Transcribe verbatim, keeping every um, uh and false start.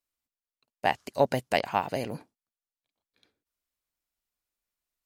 päätti opettaja haaveilun.